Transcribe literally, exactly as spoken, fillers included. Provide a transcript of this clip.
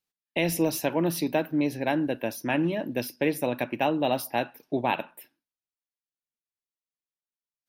És la segona ciutat més gran de Tasmània després de la capital de l'estat, Hobart.